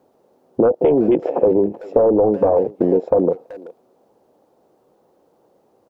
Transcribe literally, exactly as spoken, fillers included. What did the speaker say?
Nothing beats having Xiao Long Bao in the summer.